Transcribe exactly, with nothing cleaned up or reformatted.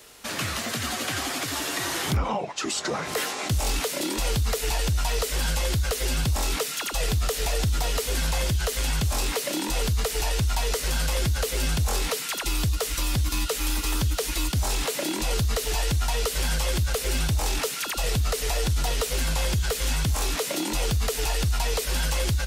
Now to strike.